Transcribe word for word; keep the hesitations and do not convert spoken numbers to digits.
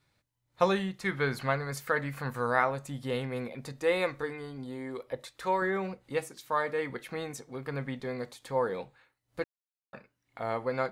Hello YouTubers, my name is Freddy from Virality Gaming, and today I'm bringing you a tutorial. Yes, it's Friday, which means we're going to be doing a tutorial. But uh, we're not